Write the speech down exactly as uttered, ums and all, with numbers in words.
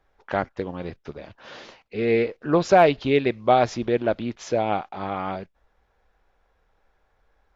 carte come hai detto te. E lo sai che le basi per la pizza a